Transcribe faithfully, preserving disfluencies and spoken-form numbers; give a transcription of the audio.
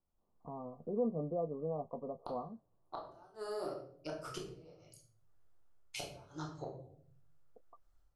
어, 일본 변비약이 우리나라 거보다 좋아? 나는, 야, 그게 배가 안 아파.